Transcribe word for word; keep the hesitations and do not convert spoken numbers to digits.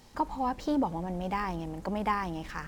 ก็เพราะว่าพี่บอกว่ามันไม่ได้ไงมันก็ไม่ได้ไงคะ